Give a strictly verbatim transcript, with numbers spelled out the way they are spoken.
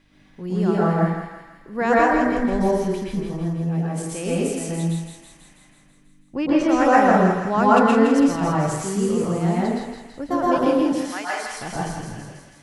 We are rather impulsive people in the United States, and we decide on long journeys by sea or land without making the slightest fuss.